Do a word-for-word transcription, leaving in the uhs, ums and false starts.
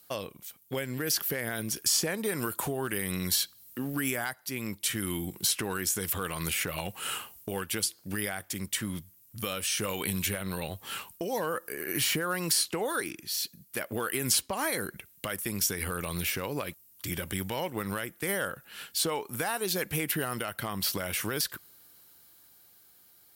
love when Risk fans send in recordings reacting to stories they've heard on the show, or just reacting to the show in general, or sharing stories that were inspired by things they heard on the show, like D W Baldwin right there. So that is at patreon.com slash risk.